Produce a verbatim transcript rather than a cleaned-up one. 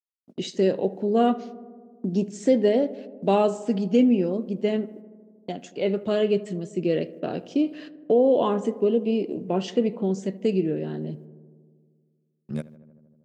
İşte, okula gitse de bazısı gidemiyor. Gidem yani, çünkü eve para getirmesi gerek belki. O artık böyle bir başka bir konsepte giriyor yani.